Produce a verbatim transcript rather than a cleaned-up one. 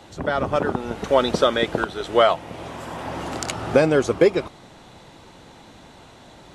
It's about one hundred twenty some acres as well. Then there's a big